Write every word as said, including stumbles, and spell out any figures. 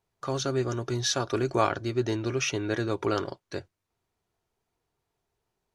Cosa avevano pensato le guardie vedendolo scendere dopo la notte.